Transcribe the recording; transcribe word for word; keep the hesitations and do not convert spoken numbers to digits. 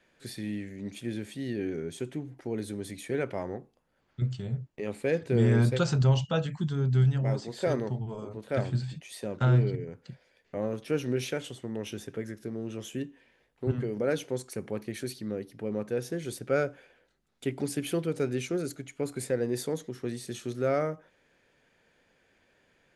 Parce que c'est une philosophie, euh, surtout pour les homosexuels, apparemment. Ok. Et en fait, Mais euh, euh, ça, toi, ça te dérange pas du coup de devenir bah, au contraire, homosexuel non. pour Au euh, ta contraire, tu, philosophie? tu sais un peu. Ah, ok. euh, Ok. Alors, tu vois, je me cherche en ce moment, je sais pas exactement où j'en suis. Donc, euh, Hmm. voilà, je pense que ça pourrait être quelque chose qui m'a- qui pourrait m'intéresser. Je sais pas, quelle conception, toi, tu as des choses? Est-ce que tu penses que c'est à la naissance qu'on choisit ces choses-là?